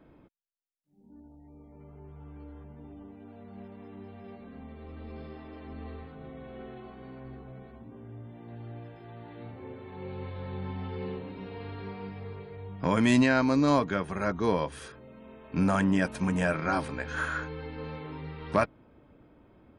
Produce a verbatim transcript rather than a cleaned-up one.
У меня много врагов, но нет мне равных.